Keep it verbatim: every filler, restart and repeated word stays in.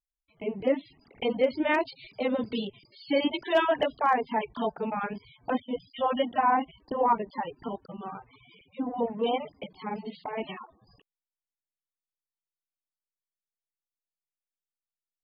In this in this match, it will be Cyndaquil, the Fire-type Pokemon, versus Totodile, the Water-type Pokemon. Who will win? It's time to find out.